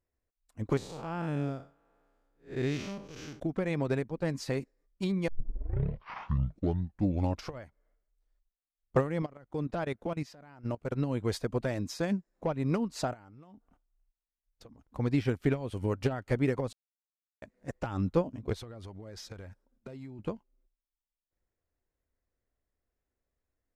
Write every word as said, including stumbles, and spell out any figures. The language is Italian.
In questo uh, recupereremo delle potenze cinquantuno, cioè proveremo a raccontare quali saranno per noi queste potenze, quali non saranno. Insomma, come dice il filosofo, già capire cosa è tanto, in questo caso può essere d'aiuto.